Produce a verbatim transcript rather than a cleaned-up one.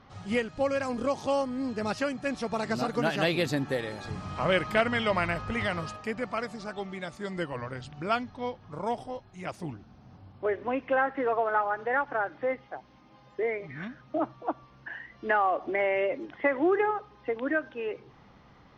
y el polo era un rojo mmm, demasiado intenso para casar no, con no, esa. No hay que se entere. Sí. A ver, Carmen Lomana, explícanos, ¿qué te parece esa combinación de colores? Blanco, rojo y azul. Pues muy clásico, como la bandera francesa. Sí. Uh-huh. No, me seguro, seguro que